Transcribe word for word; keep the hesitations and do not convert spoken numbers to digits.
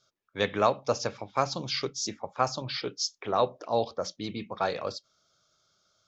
Wer glaubt, dass der Verfassungsschutz die Verfassung schützt, glaubt auch, dass Baby Brei aus